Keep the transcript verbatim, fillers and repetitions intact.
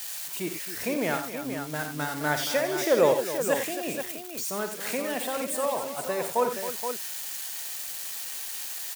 כי כימיה, מהשם שלו, זה כימי. זאת אומרת, כימיה אפשר ליצור. אתה יכול...